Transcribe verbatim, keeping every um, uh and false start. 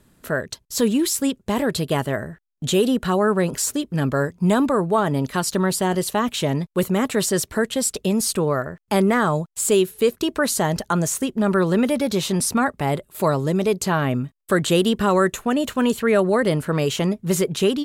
so you sleep better together. J D Power ranks Sleep Number number one in customer satisfaction with mattresses purchased in-store. And now, save fifty percent on the Sleep Number Limited Edition Smart Bed for a limited time. For J D Power twenty twenty-three award information, visit j d